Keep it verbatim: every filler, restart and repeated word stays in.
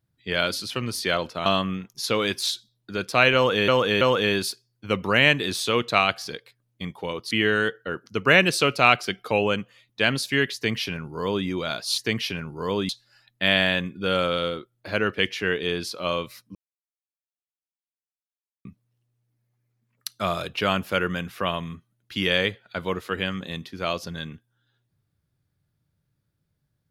Yeah, this is from the Seattle Times. Um, so it's the title is, is "The Brand is So Toxic," in quotes. Fear or the brand is so toxic, colon, Dems fear extinction in rural U S. Extinction in rural U S. And the header picture is of uh, John Fetterman from P A. I voted for him in two thousand